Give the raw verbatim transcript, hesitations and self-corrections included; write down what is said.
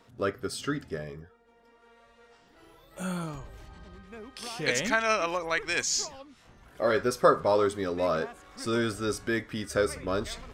Like the Street Gang. Oh. Okay. It's kind of a lot like this. Alright, this part bothers me a lot. So there's this Big Pete's House of Munch,